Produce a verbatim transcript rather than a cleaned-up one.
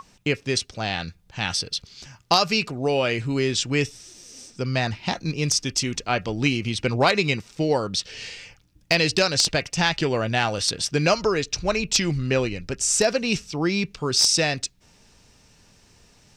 if this plan passes. Avik Roy, who is with the Manhattan Institute, I believe, he's been writing in Forbes and has done a spectacular analysis. The number is twenty-two million, but seventy-three percent